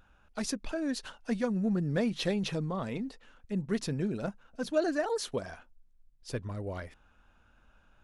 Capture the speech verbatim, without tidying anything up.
I suppose a young woman may change her mind, in Britannula as well as elsewhere, said my wife.